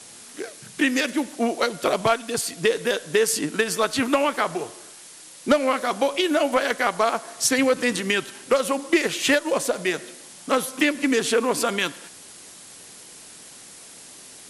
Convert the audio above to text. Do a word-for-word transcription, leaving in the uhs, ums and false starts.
Primeiro que o, o, o trabalho desse, de, de, desse legislativo não acabou. Não acabou e não vai acabar sem o atendimento. Nós vamos mexer no orçamento. Nós temos que mexer no orçamento.